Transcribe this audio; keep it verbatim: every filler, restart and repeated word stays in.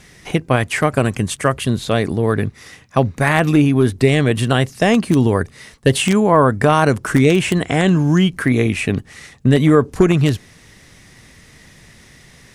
hit by a truck on a construction site, Lord, and how badly he was damaged. And I thank you, Lord, that you are a God of creation and recreation, and that you are putting his